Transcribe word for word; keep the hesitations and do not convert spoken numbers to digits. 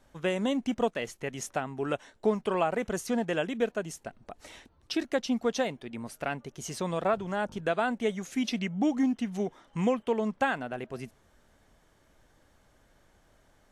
Veementi proteste ad Istanbul contro la repressione della libertà di stampa. Circa cinquecento i dimostranti che si sono radunati davanti agli uffici di Bugün T V, molto lontana dalle posizioni